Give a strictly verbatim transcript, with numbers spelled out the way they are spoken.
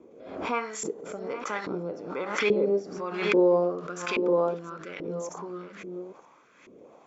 Hence, from that time onwards, we played volleyball, basketball, and all that in school.